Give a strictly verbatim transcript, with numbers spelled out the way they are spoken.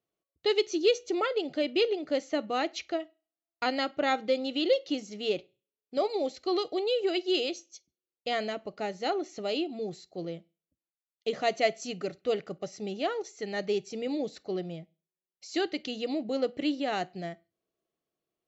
то ведь есть маленькая беленькая собачка. Она, правда, не великий зверь, но мускулы у нее есть». И она показала свои мускулы. И хотя тигр только посмеялся над этими мускулами, все-таки ему было приятно,